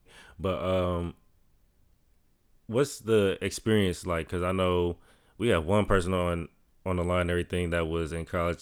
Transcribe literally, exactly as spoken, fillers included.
But um, what's the experience like? Because I know we have one person on on the line and everything that was in college